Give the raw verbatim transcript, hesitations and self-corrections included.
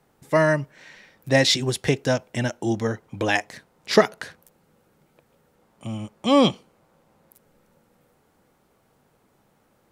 confirmed that she was picked up in an Uber black truck. Mm-mm.